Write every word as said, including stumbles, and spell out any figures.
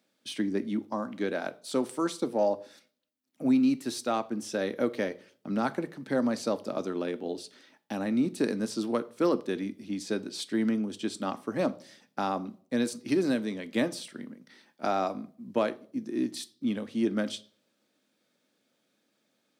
that you aren't good at. So first of all, we need to stop and say, okay, I'm not going to compare myself to other labels. And I need to, and this is what Philip did. He, he said that streaming was just not for him. Um, and it's, he doesn't have anything against streaming. Um, but it, it's, you know, he had mentioned